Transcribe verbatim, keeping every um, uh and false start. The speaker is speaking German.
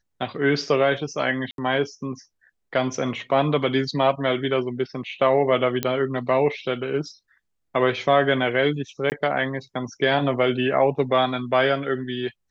Nach Österreich ist eigentlich meistens ganz entspannt, aber dieses Mal hatten wir halt wieder so ein bisschen Stau, weil da wieder irgendeine Baustelle ist. Aber ich fahre generell die Strecke eigentlich ganz gerne, weil die Autobahn in Bayern irgendwie